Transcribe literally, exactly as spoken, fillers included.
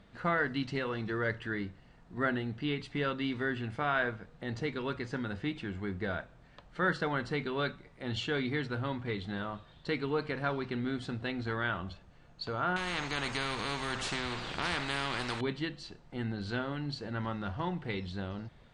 car detailing directory running P H P L D version five and take a look at some of the features we've got. First, I want to take a look and show you, here's the home page now, take a look at how we can move some things around. So I am going to go over to, I am now in the widgets, in the zones, and I'm on the home page zone.